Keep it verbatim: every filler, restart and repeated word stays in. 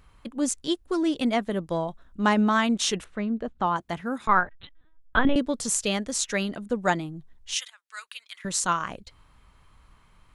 It was equally inevitable my mind should frame the thought that her heart, unable to stand the strain of the running, should have broken in her side.